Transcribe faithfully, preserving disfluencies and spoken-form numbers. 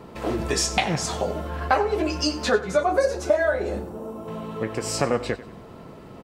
This asshole. I don't even eat turkeys. I'm a vegetarian. Wait to sell it to you.